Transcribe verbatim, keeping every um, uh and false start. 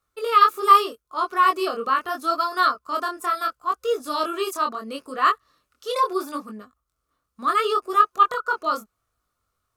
तपाईँले आफूलाई अपराधीहरूबाट जोगाउन कदम चाल्न कति जरुरी छ भन्ने कुरा किन बुझ्नुहुन्न? मलाई यो कुरा पटक्क पच्दैन।